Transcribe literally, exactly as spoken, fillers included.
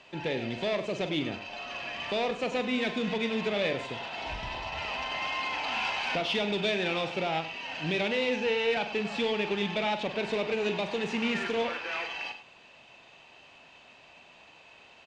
Forza Sabina, forza Sabina, qui un pochino di traverso. Sta sciando bene la nostra meranese, attenzione con il braccio, ha perso la presa del bastone sinistro.